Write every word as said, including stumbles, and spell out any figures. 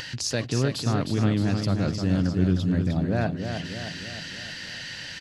It's secular. It's not. We don't even have to talk about Zen or Buddhism or anything like that.